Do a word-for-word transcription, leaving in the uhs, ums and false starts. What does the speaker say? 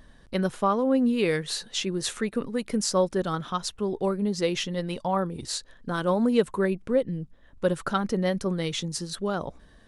In the following years, she was frequently consulted on hospital organization in the armies, not only of Great Britain, but of continental nations as well.